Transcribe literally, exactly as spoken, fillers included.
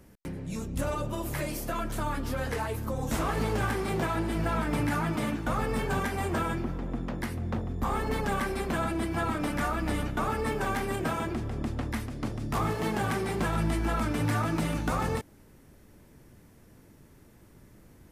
You double-faced entendre, life goes on and on and on and on and on and on and on and on. On and on and on and on and on and on and on and on. On and on and on and on and on and on.